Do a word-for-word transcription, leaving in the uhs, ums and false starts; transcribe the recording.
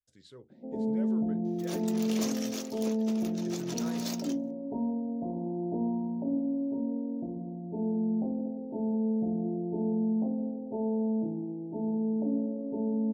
So it's never been, yeah, it's a nice thing.